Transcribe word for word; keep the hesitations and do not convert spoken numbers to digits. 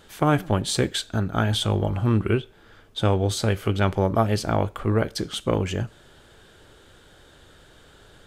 five point six and I S O one hundred. So we'll say, for example, that that is our correct exposure.